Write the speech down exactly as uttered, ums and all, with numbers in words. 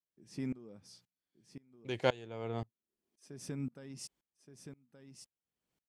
sin dudas. Sin dudas. De calle, la verdad. sesenta y cinco.